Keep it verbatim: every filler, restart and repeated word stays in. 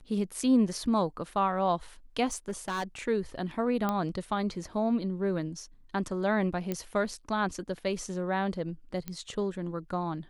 He had seen the smoke afar off, guessed the sad truth, and hurried on to find his home in ruins, and to learn by his first glance at the faces around him that his children were gone.